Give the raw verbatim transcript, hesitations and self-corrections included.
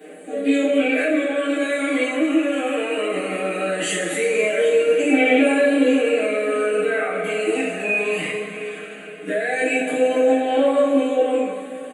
ذلكم